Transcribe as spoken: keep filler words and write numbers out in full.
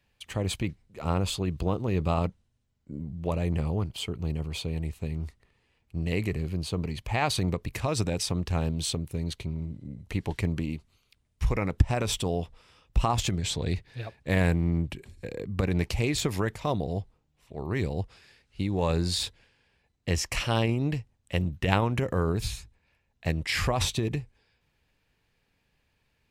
try to speak honestly, bluntly about what I know, and certainly never say anything negative in somebody's passing. But because of that, sometimes some things can, people can be put on a pedestal posthumously. Yep. And, but in the case of Rick Hummel, for real, he was as kind and down to earth and trusted